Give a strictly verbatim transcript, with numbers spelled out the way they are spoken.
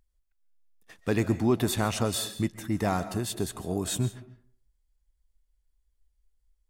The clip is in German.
Bei der Geburt des Herrschers Mithridates des Großen